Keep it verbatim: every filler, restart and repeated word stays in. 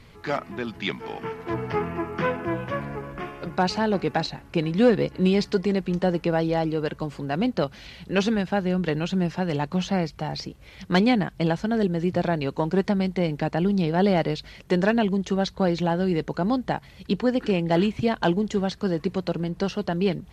Del tiempo. Pasa lo que pasa, que ni llueve, ni esto tiene pinta de que vaya a llover con fundamento. No se me enfade, hombre, no se me enfade, la cosa está así. Mañana, en la zona del Mediterráneo, concretamente en Cataluña y Baleares, tendrán algún chubasco aislado y de poca monta, y puede que en Galicia algún chubasco de tipo tormentoso también.